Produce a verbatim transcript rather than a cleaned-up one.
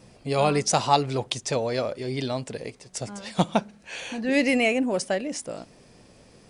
Jag har lite så halvlockigt hår. Jag, jag gillar inte det riktigt. Så att, ja. Men du är din egen hårstylist då?